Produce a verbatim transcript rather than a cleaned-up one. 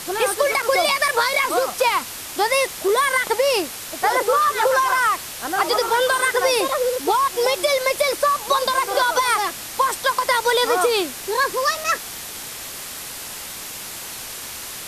স্কুলটা খুললে এবার ভাইরাস ঢুকছে যদি খোলা রাখবি তাহলে সব খোলা রাখ আর যদি বন্ধ রাখবি ভোট মিছিল মিছিল সব বন্ধ রাখতে হবে স্পষ্ট কথা বলে দিছি তোরা সবাই না